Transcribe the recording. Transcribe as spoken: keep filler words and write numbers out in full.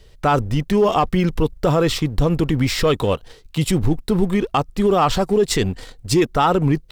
তার দ্বিতীয় আপিল প্রত্যাহারের সিদ্ধান্তটি বিস্ময়কর। কিছু ভুক্তভোগীর আত্মীয়রা আশা করেছেন যে তার মৃত্যু